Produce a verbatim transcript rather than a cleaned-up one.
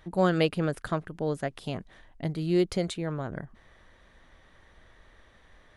Go and make him as comfortable as I can. And do you attend to your mother.